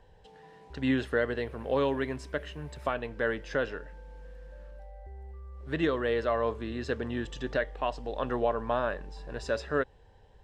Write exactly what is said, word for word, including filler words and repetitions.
to be used for everything from oil rig inspection to finding buried treasure. VideoRay's R O Vs have been used to detect possible underwater mines and assess hurricanes.